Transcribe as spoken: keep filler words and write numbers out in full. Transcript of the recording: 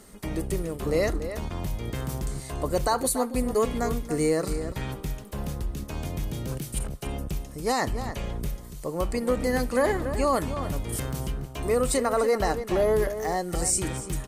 Pindutin yung clear. Pagkatapos magpindot ng clear, ayan. Pag mapindot din ng clear, yun. Meron siya nakalagay na clear and receipt.